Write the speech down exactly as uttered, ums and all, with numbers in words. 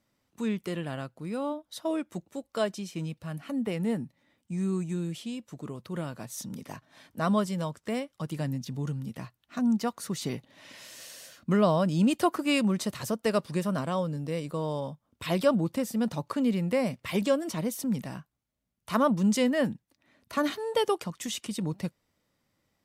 북부 일대를 알았고요. 서울 북부까지 진입한 한 대는 유유히 북으로 돌아갔습니다. 나머지 넉 대 어디 갔는지 모릅니다. 항적 소실. 물론 이 미터 크기의 물체 다섯 대가 북에서 날아오는데 이거 발견 못했으면 더 큰일인데 발견은 잘했습니다. 다만 문제는 단 한 대도 격추시키지 못했고